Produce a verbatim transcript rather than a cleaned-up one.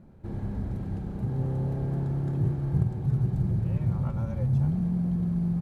Bien, ahora a la derecha.